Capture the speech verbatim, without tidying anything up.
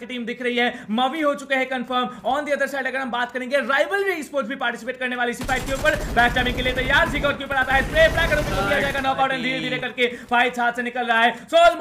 Team दिख रही है, मवी हो चुके हैं confirm. On the other side अगर हम बात करेंगे राइवलरी ई-स्पोर्ट्स भी पार्टिसिपेट करने वाली इसी फाइट के ऊपर बैक टाइमिंग के लिए तैयार। जिगोर के ऊपर आता है स्प्रे, फ्लैग को दिया जाएगा नॉकआउट एंड धीरे धीरे करके फाइट हाथ से निकल रहा है। सो